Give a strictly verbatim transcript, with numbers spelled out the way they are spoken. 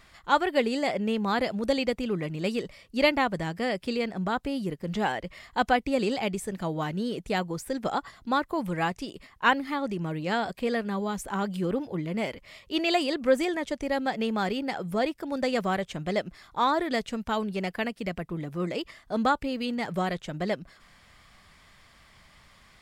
அவர்களில் நெய்மார் முதலிடத்தில் உள்ள நிலையில் இரண்டாவதாக கிலியன் எம்பாப்பே இருக்கின்றார். அப்பட்டியலில் Edison Cavani, Tiago Silva, Marco Verratti, அன்ஹெல் D Maria, கெய்லர் Nawaz ஆகியோரும் உள்ளனர். இந்நிலையில் பிரேசில் நட்சத்திரம் நெய்மாரின் வரிக்கு முந்தைய வாரச்சம்பளம் ஆறு லட்சம் பவுண்ட் என கணக்கிடப்பட்டுள்ள வேளை எம்பாப்பேவின் வாரச்சம்பளம்